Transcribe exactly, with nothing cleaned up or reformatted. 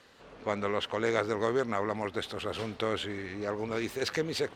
cuando los colegas del gobierno hablamos de estos asuntos y, y alguno dice, es que mi sector